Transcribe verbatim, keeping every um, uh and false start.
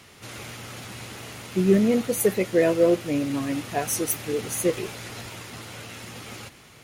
The Union Pacific Railroad main line passes through the city.